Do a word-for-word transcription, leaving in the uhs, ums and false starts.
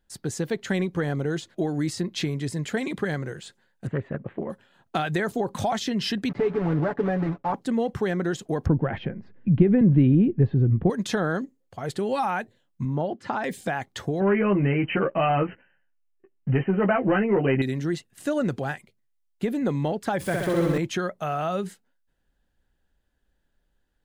specific training parameters or recent changes in training parameters, as I said before. Uh, therefore, caution should be taken when recommending optimal parameters or progressions. Given the, this is an important term, applies to a lot, multifactorial nature of, this is about running-related injuries, fill in the blank. Given the multifactorial nature of